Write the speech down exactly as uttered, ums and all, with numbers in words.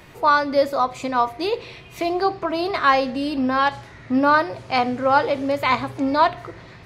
found this option of the fingerprint I D not non-enroll. It means I have not